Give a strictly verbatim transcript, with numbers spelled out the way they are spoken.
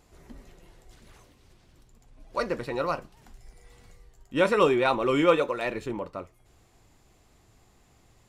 Cuénteme, señor Bar. Ya se lo diveamos, lo vivo yo con la R, soy inmortal.